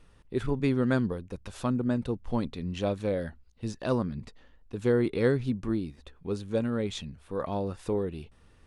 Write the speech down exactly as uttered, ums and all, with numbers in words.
It will be remembered that the fundamental point in Javert, his element, the very air he breathed, was veneration for all authority.